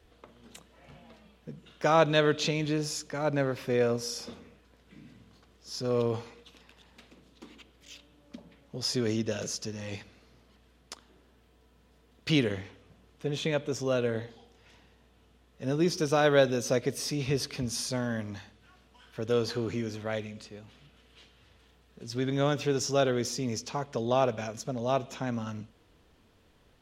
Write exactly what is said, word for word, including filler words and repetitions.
God never changes. God never fails. So we'll see what he does today. Peter, finishing up this letter, and at least as I read this, I could see his concern for those who he was writing to. As we've been going through this letter, we've seen he's talked a lot about and spent a lot of time on